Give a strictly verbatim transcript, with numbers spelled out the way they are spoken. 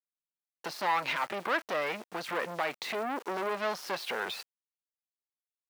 The song Happy Birthday was written by two Louisville sisters.